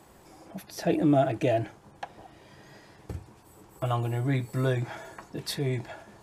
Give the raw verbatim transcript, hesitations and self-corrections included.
I have to take them out again, and I'm going to re-blue the tube